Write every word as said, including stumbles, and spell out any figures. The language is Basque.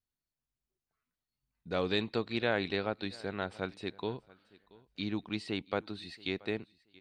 Dauden tokira ailegatu izana azaltzeko hiru krisi aipatu zizkieten